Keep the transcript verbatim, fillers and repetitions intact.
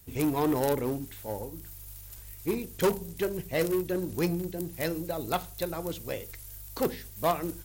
hing on our old Ford. He tugged and held and winged and held aloft till I was wake. Cush, Barn,